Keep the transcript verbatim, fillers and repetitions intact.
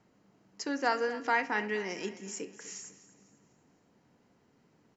two thousand five hundred and eighty six